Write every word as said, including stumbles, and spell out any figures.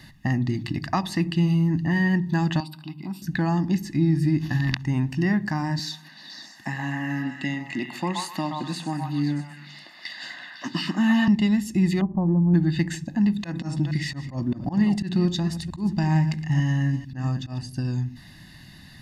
and then click apps again, and now just click Instagram. It's easy, and then clear cache, and then click force stop, this one here, and then it's easy. Your problem will be fixed. And if that doesn't fix your problem, all you need to do just go back and now just uh,